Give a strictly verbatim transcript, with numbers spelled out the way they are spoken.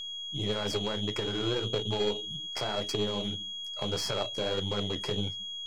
you know, as and when to get a little bit more clarity on on the setup there and when we can